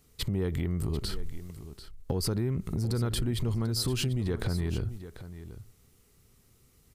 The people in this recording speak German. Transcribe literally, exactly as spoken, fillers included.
mehr geben wird. Außerdem sind da natürlich noch meine Social-Media-Kanäle.